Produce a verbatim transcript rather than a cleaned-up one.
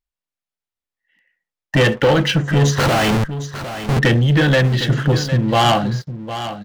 Der deutsche Fluss Rhein und der niederländische Fluss Waal